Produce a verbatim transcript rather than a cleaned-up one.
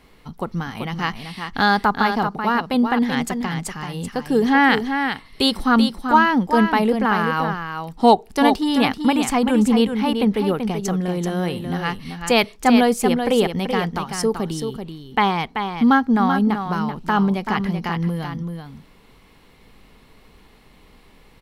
กฎหมายนะคะต่อไปค่ะบอกว่าเป็นปัญหาจากการใช้ก็คือห้าตีความกว้างเกินไปหรือเปล่าหกเจ้าหน้าที่เนี่ยไม่ได้ใช้ดุลพินิจให้เป็นประโยชน์แก่จำเลยเลยนะคะเจ็ดจำเลยเสียเปรียบในการต่อสู้คดีแปดมากน้อยหนักเบาตามบรรยากาศทางการเมือง